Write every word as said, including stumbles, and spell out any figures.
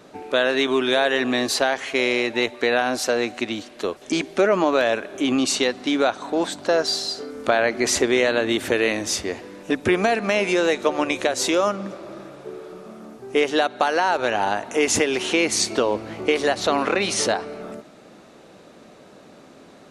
para divulgar el mensaje de esperanza de Cristo y promover iniciativas justas para que se vea la diferencia. El primer medio de comunicación es la palabra, es el gesto, es la sonrisa.